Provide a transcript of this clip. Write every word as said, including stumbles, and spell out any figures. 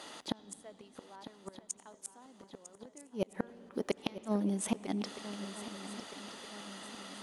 John said these latter words outside the door, whither he had hurried with the candle in his hand.